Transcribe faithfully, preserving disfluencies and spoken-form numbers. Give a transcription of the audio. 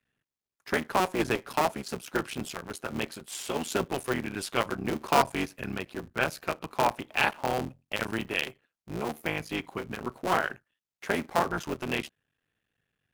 Trade Coffee is a coffee subscription service that makes it so simple for you to discover new coffees and make your best cup of coffee at home every day. No fancy equipment required. Trade partners with the nation.